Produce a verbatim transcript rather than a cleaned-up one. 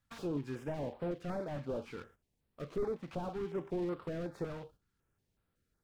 Hopkins is now a full-time edge rusher. According to Cowboys reporter Clarence Hill,